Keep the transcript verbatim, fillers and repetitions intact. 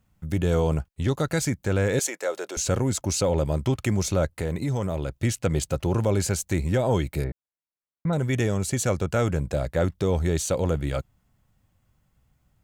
Videoon, joka käsittelee esitäytetyssä ruiskussa olevan tutkimuslääkkeen ihon alle pistämistä turvallisesti ja oikein. Tämän videon sisältö täydentää käyttöohjeissa olevia